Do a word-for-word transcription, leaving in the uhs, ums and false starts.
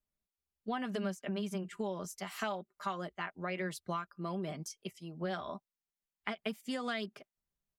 one of the most amazing tools to help call it that writer's block moment, if you will. I, I feel like